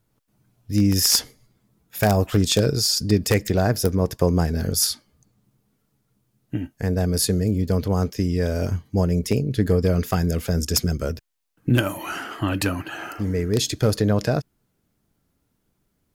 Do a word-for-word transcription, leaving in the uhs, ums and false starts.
These foul creatures did take the lives of multiple miners. Hmm. And I'm assuming you don't want the uh, morning team to go there and find their friends dismembered. No, I don't. You may wish to post a note out.